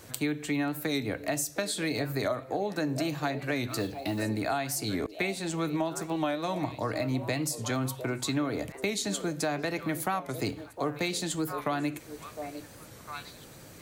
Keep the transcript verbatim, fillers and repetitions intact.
acute renal failure, especially if they are old and dehydrated and in the I C U. Patients with multiple myeloma or any Bence-Jones proteinuria. Patients with diabetic nephropathy or patients with chronic